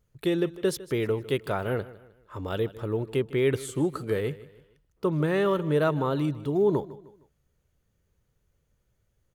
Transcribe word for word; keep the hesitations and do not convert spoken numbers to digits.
eucalyptus पेड़ों के कारण हमारे फलों के पेड़ सूख गए तो मैं और मेरा माली दोनों